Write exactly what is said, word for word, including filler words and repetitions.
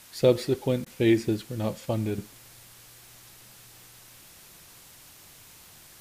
Subsequent phases were not funded.